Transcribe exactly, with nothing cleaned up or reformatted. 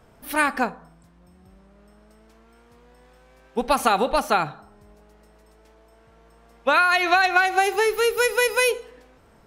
Fraca. Vou passar, vou passar. Vai, vai, vai, vai, vai, vai, vai, vai, vai.